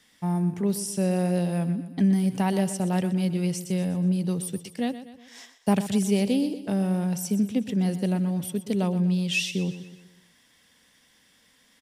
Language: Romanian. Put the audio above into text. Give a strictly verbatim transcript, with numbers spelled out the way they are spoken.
În plus, în Italia salariul mediu este o mie două sute, cred, dar frizerii simpli primesc de la nouă sute la o mie și